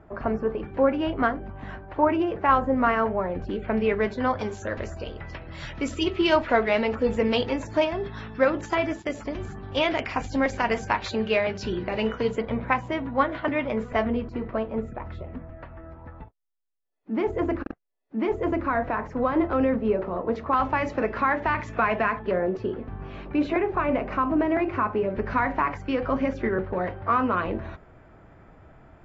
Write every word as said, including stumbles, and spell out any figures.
comes with a forty-eight month, forty-eight thousand mile warranty from the original in-service date. The C P O program includes a maintenance plan, roadside assistance, and a customer satisfaction guarantee that includes an impressive one hundred seventy-two point inspection. This is a This is a Carfax one-owner vehicle, which qualifies for the Carfax buyback guarantee. Be sure to find a complimentary copy of the Carfax Vehicle History Report online